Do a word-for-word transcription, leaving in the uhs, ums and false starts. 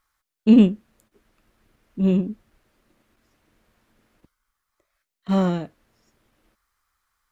うん、うん、はい。